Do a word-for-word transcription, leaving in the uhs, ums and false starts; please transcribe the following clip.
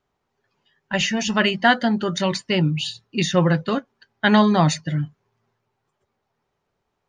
Això és veritat en tots els temps i, sobretot, en el nostre.